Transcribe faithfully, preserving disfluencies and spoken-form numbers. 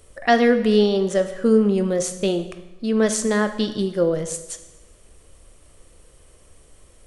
For other beings of whom you must think, you must not be egoists.